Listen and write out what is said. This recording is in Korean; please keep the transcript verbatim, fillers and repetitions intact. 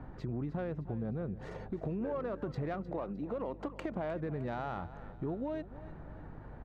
지금 우리 사회에서 보면은 공무원의 어떤 재량권 이걸 어떻게 봐야 되느냐, 요거에